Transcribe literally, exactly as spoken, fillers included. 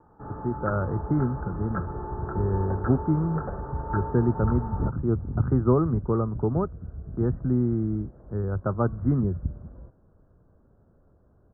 תוציא את העתים, קדימה. בוקינג יוצא לי תמיד הכי, הכי זול מכל המקומות, כי יש לי הטבת ג'יניוס.